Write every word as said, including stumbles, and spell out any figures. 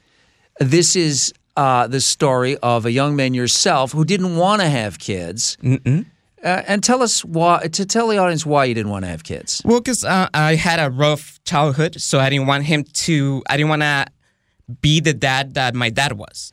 This is uh, the story of a young man yourself who didn't want to have kids. Mm-mm. Uh, and tell us why, to tell the audience why you didn't want to have kids. Well, because uh, I had a rough childhood, so I didn't want him to, I didn't want to be the dad that my dad was.